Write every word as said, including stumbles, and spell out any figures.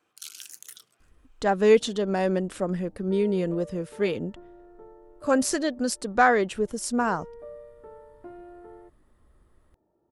diverted a moment from her communion with her friend, considered Mister Burrage with a smile.